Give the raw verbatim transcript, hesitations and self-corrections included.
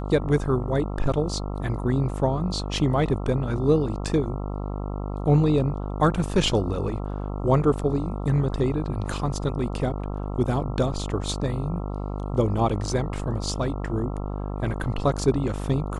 yet with her white petals and green fronds she might have been a lily too, only an artificial lily, wonderfully imitated and constantly kept without dust or stain, though not exempt from a slight droop and a complexity of faint